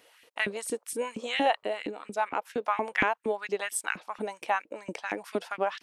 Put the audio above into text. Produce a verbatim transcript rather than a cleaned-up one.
Äh, wir sitzen hier äh, in unserem Apfelbaumgarten, wo wir die letzten acht Wochen in Kärnten, in Klagenfurt verbracht